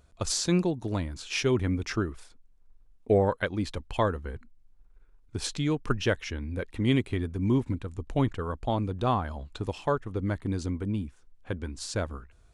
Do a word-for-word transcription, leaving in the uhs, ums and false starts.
A single glance showed him the truth, or at least a part of it. The steel projection that communicated the movement of the pointer upon the dial to the heart of the mechanism beneath had been severed.